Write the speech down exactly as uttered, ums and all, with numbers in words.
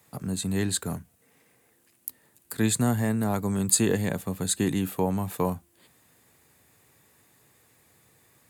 med sin elsker. Krishna han argumenterer her for forskellige former for